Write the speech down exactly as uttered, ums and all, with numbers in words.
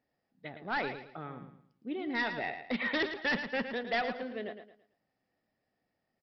that life. Um, we didn't have that. That wasn't